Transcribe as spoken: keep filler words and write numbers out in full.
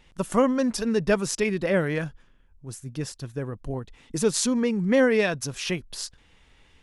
The ferment in the devastated area, was the gist of their report, is assuming myriads of shapes.